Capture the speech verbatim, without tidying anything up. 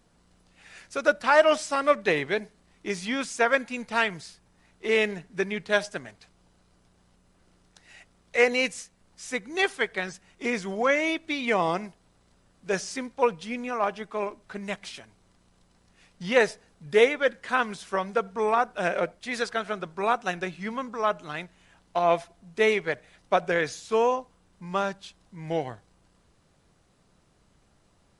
So the title Son of David is used seventeen times in the New Testament. And its significance is way beyond the simple genealogical connection. Yes, David comes from the blood, uh, Jesus comes from the bloodline, the human bloodline of David. But there is so much more.